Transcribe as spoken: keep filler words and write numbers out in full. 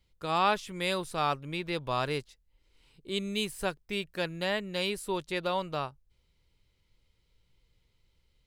काश में उस आदमी दे बारे च इन्नी सख्ती कन्नै नेईं सोचे दा होंदा।